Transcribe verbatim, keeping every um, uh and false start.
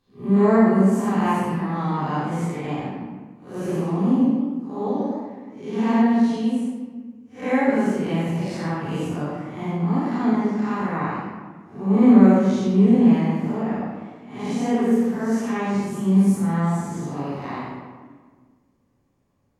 Nora wouldn't stop asking her mom about Mister Dan. Was he lonely? Cold? Did he have any cheese? Farrah posted Dan's picture on Facebook, and one comment caught her eye. The woman wrote that she knew the man in the photo, and she said it was the first time she'd seen him smile since his wife had.